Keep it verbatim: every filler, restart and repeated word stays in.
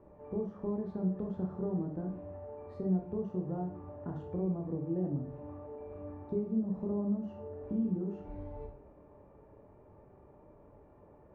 Πώς χώρεσαν τόσα χρώματα σε ένα τόσο δα ασπρόμαυρο βλέμμα και έγινε ο χρόνος ήλιος